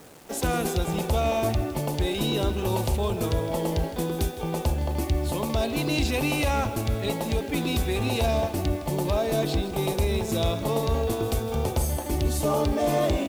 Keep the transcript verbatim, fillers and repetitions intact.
Zanzibar, pays anglophone. Somalie, Nigeria, Éthiopie, Libéria, Voyage Ingereza. Nous sommes